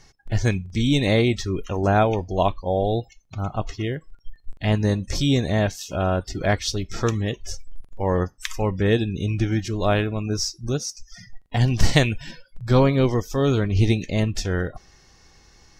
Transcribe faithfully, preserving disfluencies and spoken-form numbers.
and then B and A to allow or block all uh, up here, and then P and F uh, to actually permit or forbid an individual item on this list, and then going over further and hitting enter